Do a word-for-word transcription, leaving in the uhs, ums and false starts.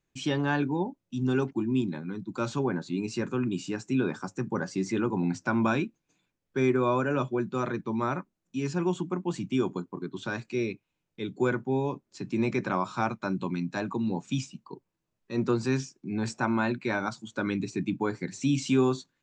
inician algo y no lo culminan, ¿no? En tu caso, bueno, si bien es cierto, lo iniciaste y lo dejaste, por así decirlo, como un stand-by, pero ahora lo has vuelto a retomar y es algo súper positivo, pues, porque tú sabes que el cuerpo se tiene que trabajar tanto mental como físico. Entonces, no está mal que hagas justamente este tipo de ejercicios